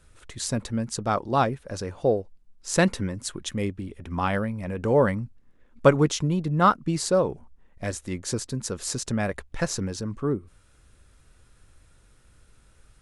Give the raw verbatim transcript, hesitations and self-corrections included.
to sentiments about life as a whole, sentiments which may be admiring and adoring, but which need not be so, as the existence of systematic pessimism proves.